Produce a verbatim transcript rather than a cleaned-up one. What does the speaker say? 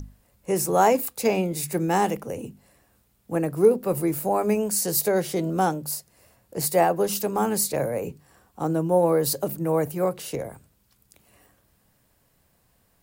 His life changed dramatically when a group of reforming Cistercian monks established a monastery on the moors of North Yorkshire.